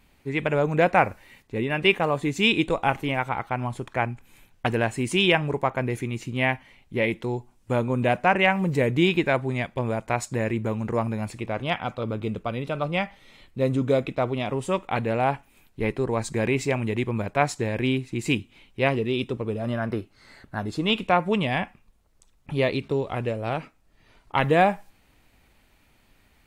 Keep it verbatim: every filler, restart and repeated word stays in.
Sisi pada bangun datar. Jadi nanti kalau sisi itu artinya kakak akan maksudkan adalah sisi yang merupakan definisinya yaitu bangun datar yang menjadi kita punya pembatas dari bangun ruang dengan sekitarnya atau bagian depan ini contohnya. Dan juga kita punya rusuk adalah yaitu ruas garis yang menjadi pembatas dari sisi. Ya, jadi itu perbedaannya nanti. Nah, di sini kita punya yaitu adalah ada